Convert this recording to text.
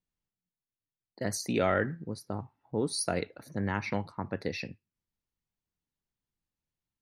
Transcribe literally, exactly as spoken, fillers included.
Desiard was the host site of the national competition.